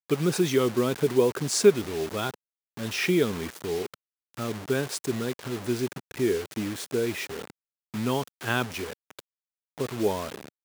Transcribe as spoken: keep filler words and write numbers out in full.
But Missus Yeobright had well considered all that, and she only thought how best to make her visit appear to Eustacia not abject, but wise.